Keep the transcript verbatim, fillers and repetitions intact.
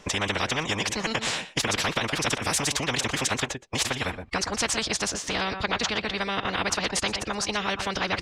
Thema in den Beratungen, ihr nickt. Ich bin also krank bei einem Prüfungsantritt. Was muss ich tun, damit ich den Prüfungsantritt nicht verliere? Ganz grundsätzlich ist das sehr pragmatisch geregelt, wie wenn man an ein Arbeitsverhältnis denkt. Man muss innerhalb von drei Werktagen